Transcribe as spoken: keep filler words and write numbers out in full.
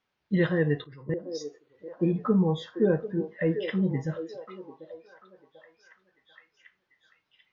Il rêve d'être journaliste et il commence peu à peu à écrire des articles.